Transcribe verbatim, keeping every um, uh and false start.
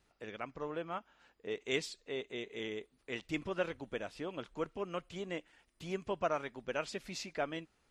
el gran problema eh, es eh, eh, el tiempo de recuperación. El cuerpo no tiene tiempo para recuperarse físicamente